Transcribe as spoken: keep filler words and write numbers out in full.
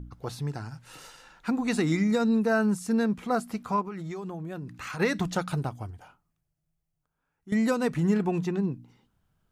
바꿨습니다. 한국에서 일 년간 쓰는 플라스틱 컵을 이어놓으면 달에 도착한다고 합니다. 일 년의 비닐봉지는